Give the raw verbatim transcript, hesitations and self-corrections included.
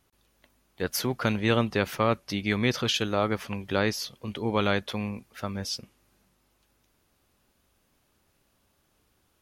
Der Zug kann während der Fahrt die geometrische Lage von Gleis und Oberleitung vermessen.